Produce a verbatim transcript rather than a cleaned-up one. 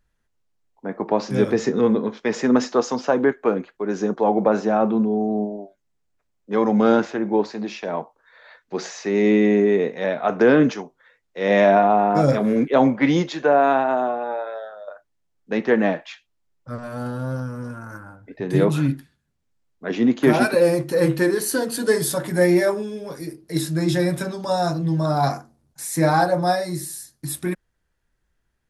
Como é que eu posso dizer? Eu É. pensei, no- eu pensei numa situação cyberpunk, por exemplo, algo baseado no Neuromancer e Ghost in the Shell. Você, é, a dungeon é, a- é Ah, um, é um grid da, da internet, ah, entendeu? entendi. Imagine que a Cara, gente. é, é interessante isso daí, só que daí é um. Isso daí já entra numa, numa seara mais experimental,